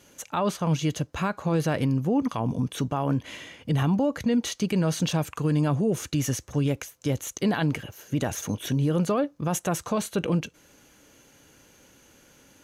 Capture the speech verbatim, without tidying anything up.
ausrangierte Parkhäuser in Wohnraum umzubauen. In Hamburg nimmt die Genossenschaft Gröninger Hof dieses Projekt jetzt in Angriff. Wie das funktionieren soll, was das kostet und